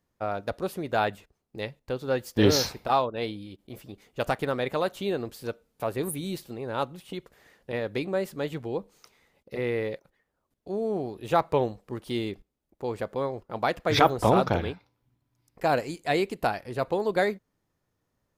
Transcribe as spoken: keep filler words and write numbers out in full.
da proximidade, né? Tanto da distância Isso. e tal, né? E, enfim, já tá aqui na América Latina, não precisa fazer o visto, nem nada do tipo. É bem mais, mais de boa. É, o Japão, porque, pô, o Japão é um baita país Japão, avançado cara. também. Cara, e aí é que tá. O Japão é um lugar